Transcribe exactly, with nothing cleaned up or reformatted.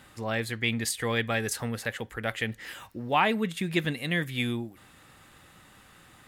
lives are being destroyed by this homosexual production. Why would you give an interview